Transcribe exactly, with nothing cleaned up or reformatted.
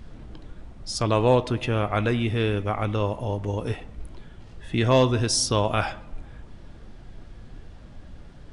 صلواتك عليه وعلى آبائه في هذه الساعة